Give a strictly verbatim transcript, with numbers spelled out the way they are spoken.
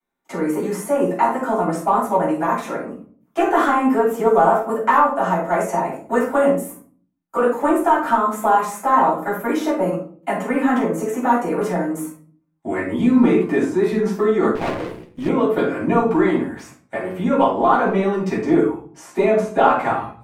Teresa, use safe, ethical, and responsible manufacturing. Get the high-end goods you'll love without the high price tag with Quince. Go to quince.com slash style for free shipping and three hundred sixty-five day returns. When you make decisions for your company, you look for the no-brainers. And if you have a lot of mailing to do, Stamps dot com